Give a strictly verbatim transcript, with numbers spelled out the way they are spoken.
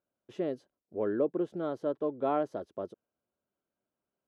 तशेंच व्हडलो प्रस्न आसा तो गाळ सांचपाचो